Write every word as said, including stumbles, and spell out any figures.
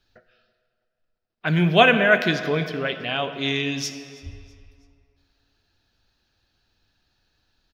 I mean, what America is going through right now is